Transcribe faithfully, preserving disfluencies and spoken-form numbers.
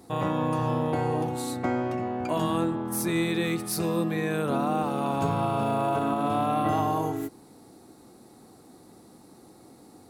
aus und zieh dich zu mir rauf.